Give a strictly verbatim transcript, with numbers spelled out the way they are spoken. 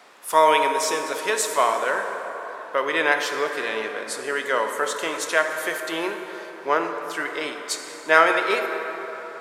following in the sins of his father, but we didn't actually look at any of it. So here we go. First Kings chapter fifteen, one through eight. Now in the eighth